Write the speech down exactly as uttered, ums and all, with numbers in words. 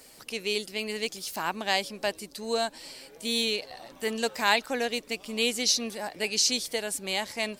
gewählt wegen der wirklich farbenreichen Partitur, die den Lokalkolorit der chinesischen, der Geschichte, das Märchen